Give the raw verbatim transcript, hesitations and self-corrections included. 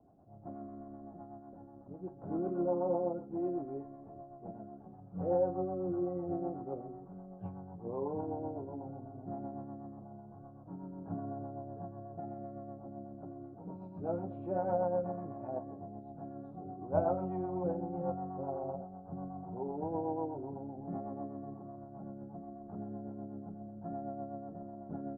If the good Lord be with you ever in the road. Sunshine and happiness surround you when you're far home.